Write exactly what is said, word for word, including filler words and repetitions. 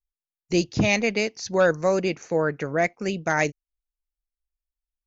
The candidates were voted for directly by